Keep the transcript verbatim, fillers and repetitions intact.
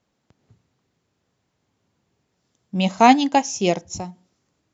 механика сердца